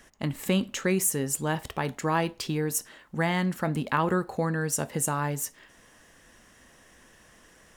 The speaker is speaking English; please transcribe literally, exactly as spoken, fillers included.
and faint traces left by dried tears ran from the outer corners of his eyes.